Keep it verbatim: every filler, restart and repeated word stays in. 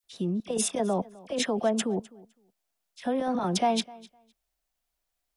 频被泄露，备受关注。成人网站